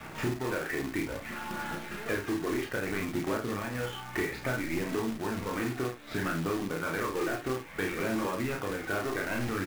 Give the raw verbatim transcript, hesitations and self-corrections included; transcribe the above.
Fútbol argentino. El futbolista de veinticuatro años, que está viviendo un buen momento, se mandó un verdadero golazo. Belgrano había comenzado ganando el